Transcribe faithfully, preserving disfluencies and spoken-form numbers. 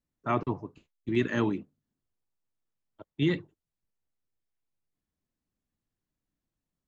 بتاعته كبير قوي. في